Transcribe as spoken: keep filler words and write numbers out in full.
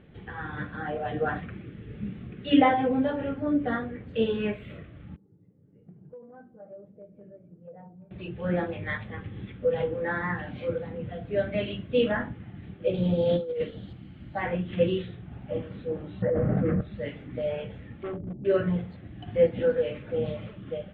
a, a evaluar. Y la segunda pregunta es, ¿cómo actuaría usted si recibiera algún tipo de amenaza por alguna organización delictiva eh, para ingerir en sus, en sus este, posiciones dentro de este, de